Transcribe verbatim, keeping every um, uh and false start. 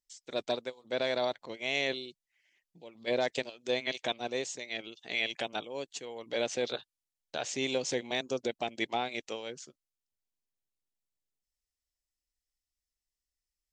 tratar de volver a grabar con él, volver a que nos den el canal S en el, en el canal ocho, volver a hacer así los segmentos de Pandyman y todo eso.